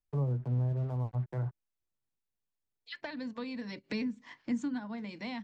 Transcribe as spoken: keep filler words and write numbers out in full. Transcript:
solo de tener una máscara. Yo tal vez voy a ir de pez. Es una buena idea.